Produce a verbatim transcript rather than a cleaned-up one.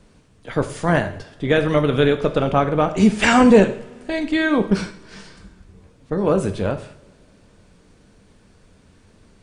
her friend, do you guys remember the video clip that I'm talking about? He found it! Thank you! Where was it, Jeff?